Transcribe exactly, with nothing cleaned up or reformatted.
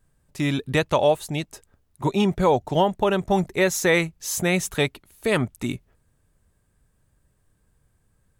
till detta avsnitt, gå in på koranpodden punkt se slash femtio.